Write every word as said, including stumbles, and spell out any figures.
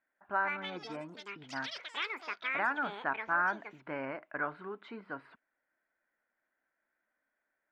plánuje deň inak. Ráno sa pán D rozlúči so